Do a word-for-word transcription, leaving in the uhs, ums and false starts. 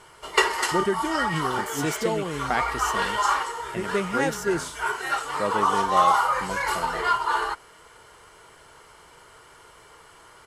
What they're doing here is showing practicing and they, they have this brotherly love.